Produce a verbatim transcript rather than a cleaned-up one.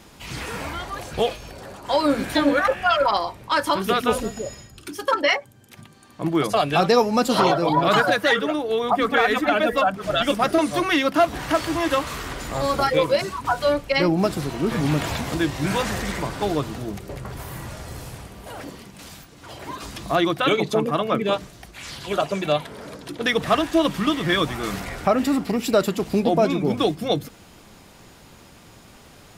어? 어우 진짜 왜 이렇게 빨라? 아 잡았어. 스탄데? 안 보여. 아 내가 못 맞춰서. 아, 내가 못 맞췄어. 아 됐어 됐어 이 정도. 오, 오케이 오케이. 애쉬 뺐어. 이거 바텀 쭉미 이거 탑탑 쭉미죠. 어 나 이거 웨이브 가져올게. 내가 못 맞춰서 왜 이렇게 못 맞췄지? 근데 문관수 쓰기 좀 아까워가지고. 아 이거 짜리 전 다른 거 할까? 이걸 다 덤비다. 근데 이거 바론 쳐서 불러도 돼요 지금. 바론 쳐서 부릅시다. 저쪽 궁도 어, 빠지고. 궁도 궁 없어.